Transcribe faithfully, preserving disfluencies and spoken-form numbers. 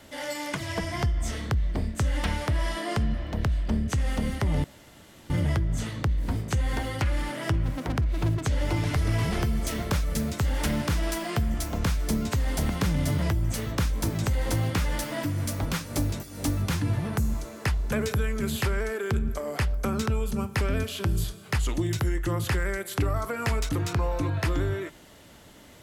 Everything is faded, uh, I lose my patience. So we pick our skates, driving with the rollerblades.